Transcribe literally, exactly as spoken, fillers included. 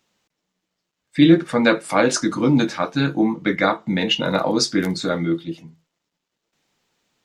Philipp von der Pfalz gegründet hatte, um begabten Menschen eine Ausbildung zu ermöglichen.